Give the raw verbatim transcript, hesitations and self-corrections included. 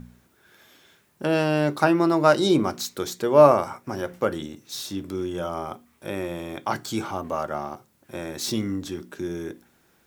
えー、買い物がいい街としては、まあ、やっぱり渋谷、えー、秋葉原、えー、新宿、